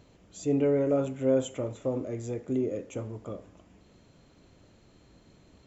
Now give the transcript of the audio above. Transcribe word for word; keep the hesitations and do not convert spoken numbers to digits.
Cinderella's dress transformed exactly at twelve o'clock